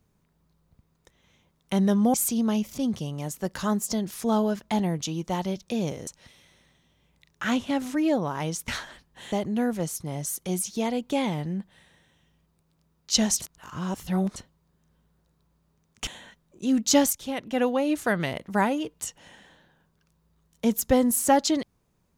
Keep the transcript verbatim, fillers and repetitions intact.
And the more I see my thinking as the constant flow of energy that it is, I have realized that nervousness is yet again just a throat. You just can't get away from it, right? It's been such an